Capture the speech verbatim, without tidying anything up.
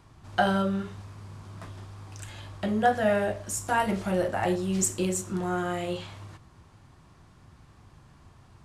Um, another styling product that I use is my